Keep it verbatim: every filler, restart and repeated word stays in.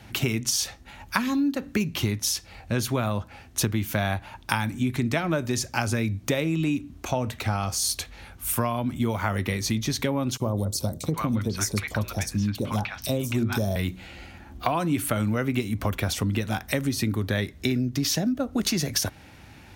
kids and big kids as well, to be fair. And you can download this as a daily podcast from your Harrogate. So you just go onto our website, click on the Business Podcast, and you get that every day on your phone, wherever you get your podcast from. You get that every single day in December, which is exciting.